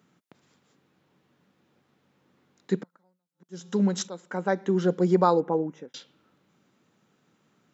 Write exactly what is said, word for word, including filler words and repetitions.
Ты пока у нас будешь думать, что сказать, ты уже по ебалу получишь.